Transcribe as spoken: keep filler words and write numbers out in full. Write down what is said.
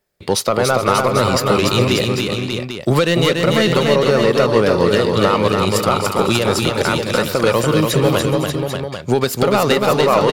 postavená v námornej histórii Indie. Uvedenie prvej domorodej lietadlovej lode námorníctva ako í en es Vikrant predstavuje rozhodujúci moment. Vôbec prvá lietadlová loď